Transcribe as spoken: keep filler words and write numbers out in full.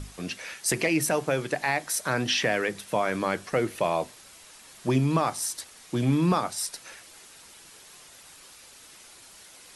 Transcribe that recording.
So get yourself over to X and share it via my profile. We must, we must